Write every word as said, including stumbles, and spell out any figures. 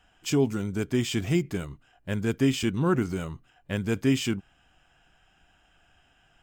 children, that they should hate them, and that they should murder them, and that they should